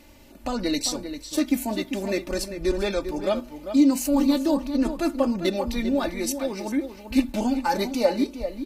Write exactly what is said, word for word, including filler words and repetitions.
parle d'élections. Ceux qui font des tournées pour dérouler leur programme, ils ne font rien d'autre. Ils ne peuvent pas nous démontrer, nous, à l'U S P aujourd'hui, qu'ils pourront arrêter Ali